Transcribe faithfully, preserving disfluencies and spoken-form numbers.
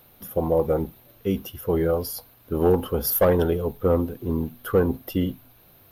For more than eighty-four years, the vault was finally opened in twenty